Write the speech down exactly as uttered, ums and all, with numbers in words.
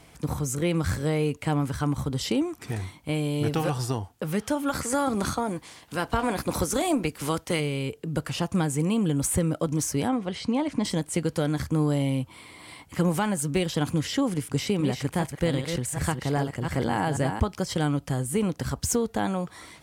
אנחנו חוזרים אחרי כמה וכמה חודשים. כן, וטוב לחזור. וטוב לחזור, נכון. והפעם אנחנו חוזרים בעקבות בקשת מאזינים לנושא מאוד מסוים, אבל שנייה לפני שנציג אותו, אנחנו כמובן נסביר שאנחנו שוב נפגשים להקלטת פרק של שיחה קלה לכלכלה, זה הפודקאסט שלנו, תאזינו, תחפשו אותנו,